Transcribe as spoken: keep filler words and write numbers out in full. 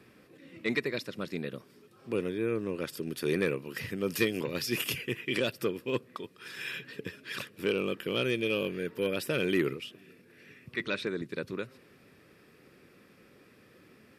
¿En qué te gastas más dinero? Bueno, yo no gasto mucho dinero porque no tengo, así que gasto poco. Pero lo que más dinero me puedo gastar en libros. ¿Qué clase de literatura?